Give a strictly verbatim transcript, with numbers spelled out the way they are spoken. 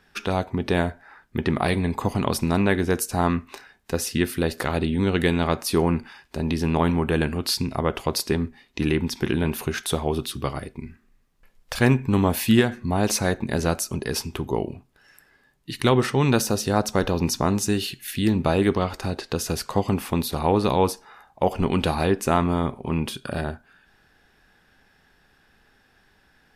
stark mit der mit dem eigenen Kochen auseinandergesetzt haben, dass hier vielleicht gerade jüngere Generationen dann diese neuen Modelle nutzen, aber trotzdem die Lebensmittel dann frisch zu Hause zubereiten. Trend Nummer vier, Mahlzeitenersatz und Essen to go. Ich glaube schon, dass das Jahr zwanzig zwanzig vielen beigebracht hat, dass das Kochen von zu Hause aus auch eine unterhaltsame und äh,